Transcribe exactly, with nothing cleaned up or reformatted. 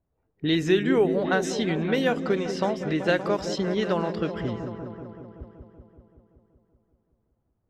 Les élus auront ainsi une meilleure connaissance des accords signés dans l'entreprise.